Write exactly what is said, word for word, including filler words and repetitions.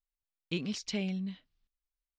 Engelsktalende